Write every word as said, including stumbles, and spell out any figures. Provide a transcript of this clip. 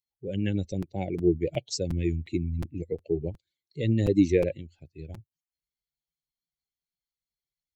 وأننا تنطالب بأقصى ما يمكن من العقوبة، لأن هذه جرائم خطيرة.